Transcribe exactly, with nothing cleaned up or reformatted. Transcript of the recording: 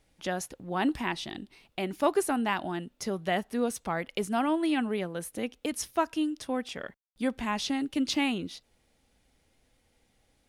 just one passion and focus on that one till death do us part is not only unrealistic, it's fucking torture. Your passion can change.